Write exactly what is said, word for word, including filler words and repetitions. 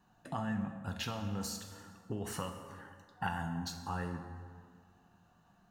I'm a journalist, author, and I